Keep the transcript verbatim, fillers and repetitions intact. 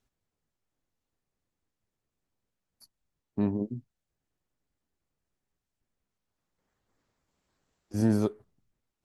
Hı hı. Dizi,